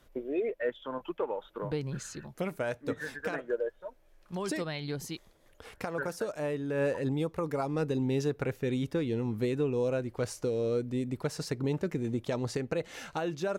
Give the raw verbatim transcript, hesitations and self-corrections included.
Sì, e sono tutto vostro. Benissimo. Perfetto. Mi sentite Car- meglio adesso? Molto sì. meglio, sì. Carlo, questo è il, è il mio programma del mese preferito. Io non vedo l'ora di questo, di, di questo segmento che dedichiamo sempre al giardino